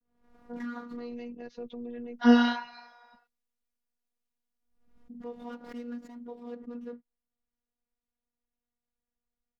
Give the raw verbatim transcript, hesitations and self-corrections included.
नहीं नहीं ऐसा तो मुझे नहीं बहुत फेमस है बहुत मतलब